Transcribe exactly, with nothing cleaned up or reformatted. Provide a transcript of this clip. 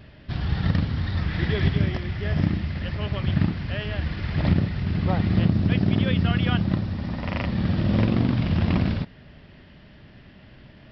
Video, video, yes. Just hold for me. Yeah, yeah. Right. Yes. Next video is already on.